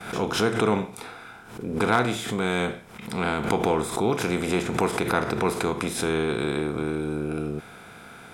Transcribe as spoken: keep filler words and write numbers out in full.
o grze, którą graliśmy po polsku, czyli widzieliśmy polskie karty, polskie opisy